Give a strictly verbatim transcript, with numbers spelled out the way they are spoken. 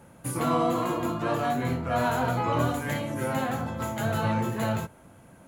Sota la meitat de l'essència de la vida.